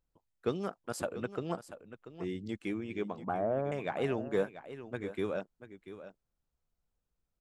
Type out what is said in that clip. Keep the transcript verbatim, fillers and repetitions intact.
cứng á, nó sợ nó cứng lắm, sợ nó cứng lắm. Thì như kiểu như kiểu bằng bé gãy luôn kìa, gãy luôn, nó kiểu kiểu vậy, nó kiểu kiểu vậy.